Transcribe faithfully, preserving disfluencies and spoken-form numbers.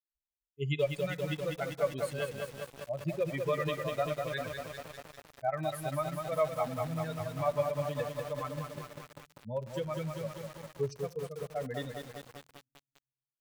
ଏହି ରଚନାଗୁଡ଼ିକ ତାଙ୍କ ବିଷୟରେ ଅଧିକ ବିବରଣୀ ପ୍ରଦାନ କରେ ନାହିଁ, କାରଣ ସେମାନଙ୍କର ବ୍ରାହ୍ମଣ୍ୟ ଧର୍ମାବଲମ୍ବୀ ଲେଖକମାନଙ୍କୁ ମୌର୍ଯ୍ୟମାନଙ୍କ ପୃଷ୍ଠପୋଷକତା ମିଳିନାହିଁ।